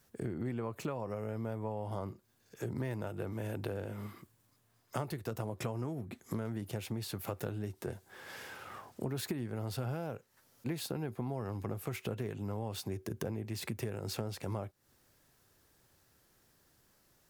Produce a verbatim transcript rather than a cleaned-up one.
ville vara klarare med vad han menade med... Eh, han tyckte att han var klar nog, men vi kanske missuppfattade lite. Och då skriver han så här: lyssna nu på morgonen på den första delen av avsnittet där ni diskuterar den svenska marknaden.